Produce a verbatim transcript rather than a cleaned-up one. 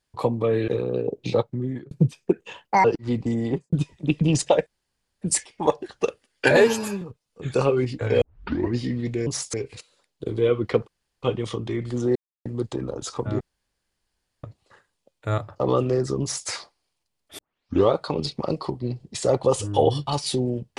Kommen bei äh, Jacquemus wie die, die Designs gemacht hat. Echt? Und da habe ich, äh, hab ich irgendwie eine, eine Werbekampagne von denen gesehen, mit denen als Kombi. Ja. Ja. Aber nee, sonst, ja, kann man sich mal angucken. Ich sag was auch, Mhm. hast du